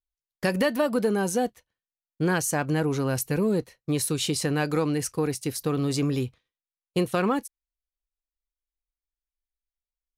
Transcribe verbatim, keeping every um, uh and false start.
Когда два года назад НАСА обнаружила астероид, несущийся на огромной скорости в сторону Земли, информация